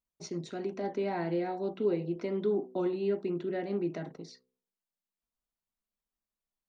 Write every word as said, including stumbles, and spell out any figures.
sentsualitatea areagotu egiten du olio pinturaren bitartez.